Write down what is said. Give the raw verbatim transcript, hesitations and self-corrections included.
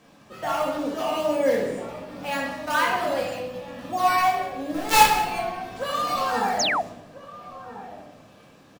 thousand dollars. And finally, one million dollars.